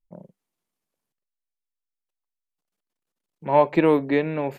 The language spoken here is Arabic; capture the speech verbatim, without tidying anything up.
ما هو كيرة والجن وفي